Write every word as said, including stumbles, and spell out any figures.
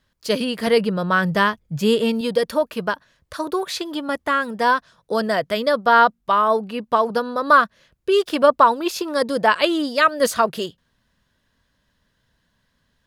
ꯆꯍꯤ ꯈꯔꯒꯤ ꯃꯃꯥꯡꯗ ꯖꯦ. ꯑꯦꯟ. ꯌꯨ. ꯗ ꯊꯣꯛꯈꯤꯕ ꯊꯧꯗꯣꯛꯁꯤꯡꯒꯤ ꯃꯇꯥꯡꯗ ꯑꯣꯟꯅ ꯇꯩꯅꯕ ꯄꯥꯎꯒꯤ ꯄꯥꯎꯗꯝ ꯑꯃ ꯄꯤꯈꯤꯕ ꯄꯥꯎꯃꯤꯁꯤꯡ ꯑꯗꯨꯗ ꯑꯩ ꯌꯥꯝꯅ ꯁꯥꯎꯈꯤ꯫